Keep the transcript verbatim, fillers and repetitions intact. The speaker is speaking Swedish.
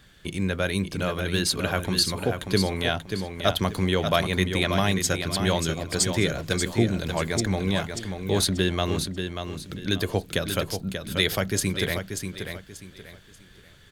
innebär inte nödvändigtvis, och det här kommer som en chock till många, att man kommer jobba enligt det mindsetet som jag nu har presenterat. Den visionen har ganska många, och så blir man lite chockad för att det är faktiskt inte det.